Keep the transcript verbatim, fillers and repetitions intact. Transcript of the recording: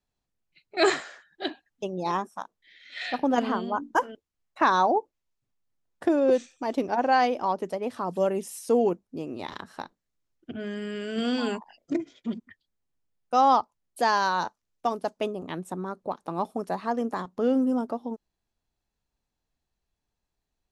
อย่างเงี้ยค่ะแล้วคุณอืจะถามว่าอ่ะมขาวคือหมายถึงอะไรอ๋อจิตใจที่ขาวบริสุทธิ์อย่างเงี้ยค่ะอืมก็จะต้องจะเป็นอย่างนั้นซะมากกว่าต้องก็คงจะถ้าลืมตาปึ้งพี่มันก็คง